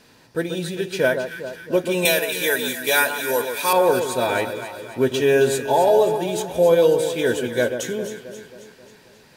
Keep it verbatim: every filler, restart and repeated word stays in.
Pretty easy to check. Looking at it here, you've got your power side, which is all of these coils here. So you've got two